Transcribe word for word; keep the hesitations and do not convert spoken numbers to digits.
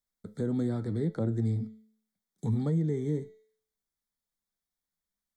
பெருமையாகவே கருதினேன். உண்மையிலேயே